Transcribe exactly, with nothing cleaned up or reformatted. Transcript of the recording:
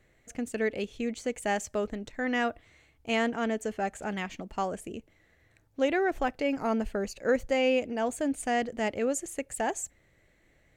It's considered a huge success both in turnout and on its effects on national policy. Later reflecting on the first Earth Day, Nelson said that it was a success.